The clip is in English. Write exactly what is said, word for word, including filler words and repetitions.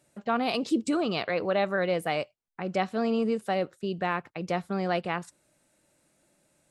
on it and keep doing it, right? Whatever it is, I, I definitely need the feedback. I definitely like asking